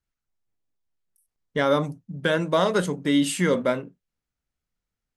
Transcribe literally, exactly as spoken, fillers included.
Ya ben ben bana da çok değişiyor. Ben